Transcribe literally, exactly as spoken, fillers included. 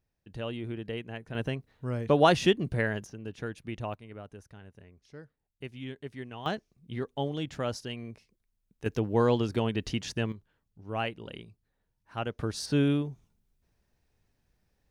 to tell you who to date and that kind of thing. Right. But why shouldn't parents in the church be talking about this kind of thing? Sure. If you if you're not, you're only trusting that the world is going to teach them rightly how to pursue